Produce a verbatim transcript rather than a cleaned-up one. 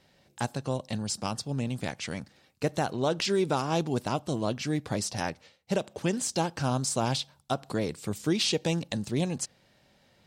ethical, and responsible manufacturing. Get that luxury vibe without the luxury price tag. Hit up quince.com slash upgrade for free shipping and three hundred...